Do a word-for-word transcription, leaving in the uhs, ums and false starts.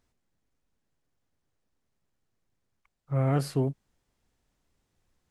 Ah, súper.